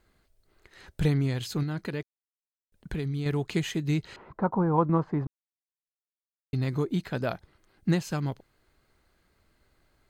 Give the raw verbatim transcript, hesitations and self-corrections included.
Premijer Sunak rekao premijeru Kishidi kako je odnos između nego ikada, ne samo